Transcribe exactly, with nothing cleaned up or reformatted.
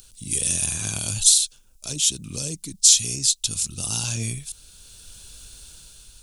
Yes, I should like a taste of life.